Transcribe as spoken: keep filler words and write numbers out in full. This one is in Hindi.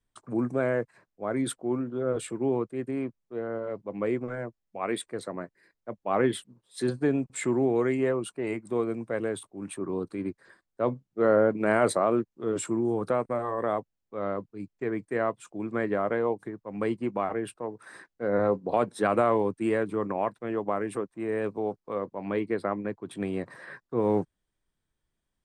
स्कूल में हमारी स्कूल जो शुरू होती थी अ, बम्बई में बारिश के समय। अब बारिश जिस दिन शुरू हो रही है उसके एक दो दिन पहले स्कूल शुरू होती थी। तब अ, नया साल अ, शुरू होता था और आप अ, भीगते भीगते आप स्कूल में जा रहे हो कि बम्बई की बारिश तो अ, बहुत ज़्यादा होती है। जो नॉर्थ में जो बारिश होती है वो अ, बम्बई के सामने कुछ नहीं है। तो